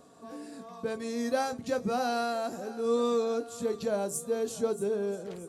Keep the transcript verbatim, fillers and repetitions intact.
بمیرم که پهلوت شکسته شده